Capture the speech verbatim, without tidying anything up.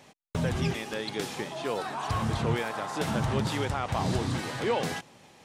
在今年的一个选秀的球员来讲，是很多机会他要把握住的。哎呦！